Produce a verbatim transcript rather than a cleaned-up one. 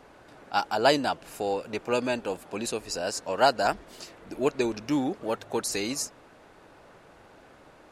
a, a lineup for deployment of police officers, or rather, what they would do, what court says,